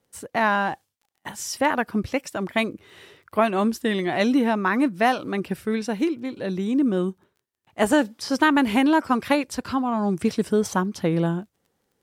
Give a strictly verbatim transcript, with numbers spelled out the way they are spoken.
er, er svært og komplekst omkring grøn omstilling og alle de her mange valg, man kan føle sig helt vildt alene med. Altså, så snart man handler konkret, så kommer der nogle virkelig fede samtaler.